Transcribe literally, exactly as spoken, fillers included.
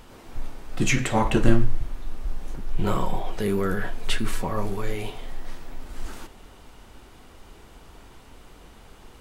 Did you talk to them? No, they were too far away.